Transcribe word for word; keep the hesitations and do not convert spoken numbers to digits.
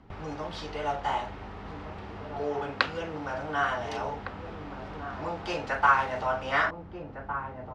มึงต้องคิดได้แล้วแต่กูเป็นเพื่อนมึงมาตั้งนานแล้วมึงเก่งจะตายเนี่ยตอนเนี้ยมึงเก่งจะตายเนี่ย